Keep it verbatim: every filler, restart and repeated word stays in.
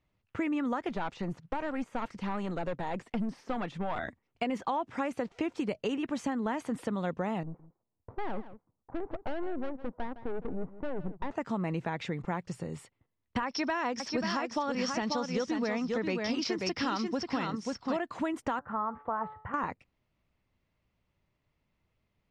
premium luggage options, buttery soft Italian leather bags, and so much more. And is all priced at fifty to eighty percent less than similar brands. Plus, Quince only works with factories that use safe and ethical manufacturing practices. Pack your bags Pack your with high-quality essentials high you'll be wearing for vacations, vacations to come with Quince. With Quince. Go to quince dot com slash pack.